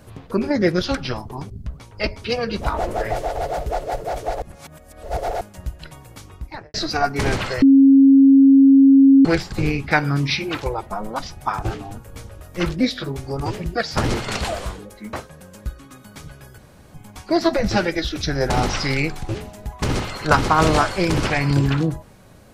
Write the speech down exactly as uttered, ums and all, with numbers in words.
Come vedete questo gioco è pieno di tappe e adesso sarà divertente. Questi cannoncini con la palla sparano e distruggono il bersaglio più avanti. Cosa pensate che succederà se la palla entra in un loop